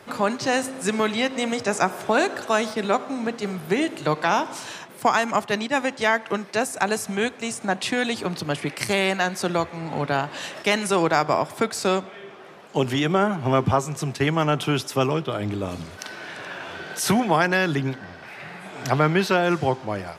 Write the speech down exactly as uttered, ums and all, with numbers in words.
Contest simuliert nämlich das erfolgreiche Locken mit dem Wildlocker, vor allem auf der Niederwildjagd, und das alles möglichst natürlich, um zum Beispiel Krähen anzulocken oder Gänse oder aber auch Füchse. Und wie immer haben wir passend zum Thema natürlich zwei Leute eingeladen. Zu meiner Linken haben wir Michael Brockmeier.